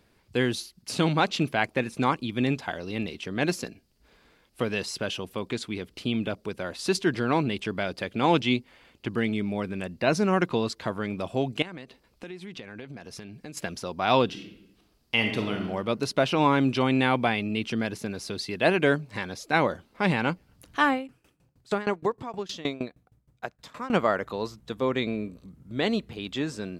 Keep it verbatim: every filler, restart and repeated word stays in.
There's so much, in fact, that it's not even entirely a Nature medicine. For this special focus, we have teamed up with our sister journal, Nature Biotechnology, to bring you more than a dozen articles covering the whole gamut that is regenerative medicine and stem cell biology. And to learn more about the special, I'm joined now by Nature Medicine Associate Editor, Hannah Stour. Hi, Hannah. Hi. So, Hannah, we're publishing a ton of articles devoting many pages and